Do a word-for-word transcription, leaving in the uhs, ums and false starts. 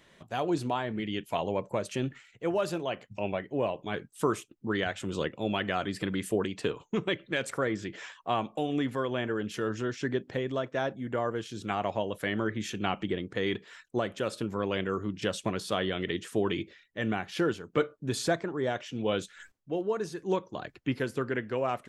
That was my immediate follow-up question. It wasn't like, oh my, well, my first reaction was like, oh my God, he's going to be forty-two. Like, that's crazy. Um, only Verlander and Scherzer should get paid like that. Yu Darvish is not a Hall of Famer. He should not be getting paid like Justin Verlander, who just won a Cy Young at age forty, and Max Scherzer. But the second reaction was, well, what does it look like? Because they're going to go after